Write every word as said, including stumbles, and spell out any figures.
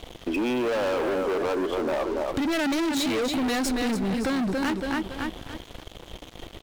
Primeiramente, eu começo perguntando a, a, a,